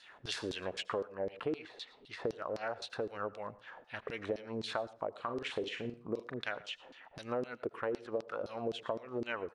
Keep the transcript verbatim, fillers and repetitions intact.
This was an extraordinary case, he said at last to Winterbourne, after examining South by conversation, look and touch, and learned that the craze about the elm was stronger than ever.